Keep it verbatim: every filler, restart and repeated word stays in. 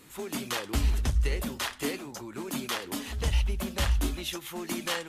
شوفوا لي مالو، تعالوا تعالوا قولوا لي مالو، لا حبيبي ما حبيبي شوفوا لي مالو.